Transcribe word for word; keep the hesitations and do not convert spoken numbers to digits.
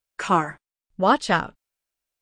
car. Watch out.